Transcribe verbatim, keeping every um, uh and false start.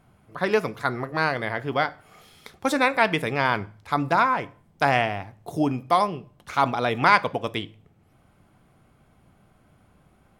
ให้เรื่องสำคัญมากๆนะฮะคือว่าเพราะฉะนั้นการเปลี่ยนสายงานทำได้แต่คุณต้องทำอะไรมากกว่าปกติ